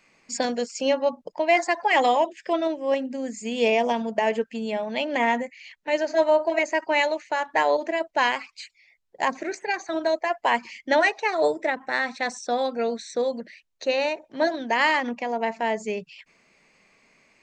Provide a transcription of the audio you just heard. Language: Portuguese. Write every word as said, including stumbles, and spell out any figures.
Pensando assim, eu vou conversar com ela. Óbvio que eu não vou induzir ela a mudar de opinião nem nada, mas eu só vou conversar com ela o fato da outra parte, a frustração da outra parte. Não é que a outra parte, a sogra ou o sogro, quer mandar no que ela vai fazer,